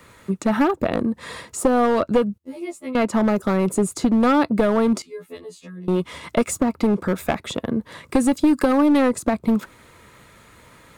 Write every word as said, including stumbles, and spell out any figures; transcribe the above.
to happen. So the biggest thing I tell my clients is to not go into your fitness journey expecting perfection. Because if you go in there expecting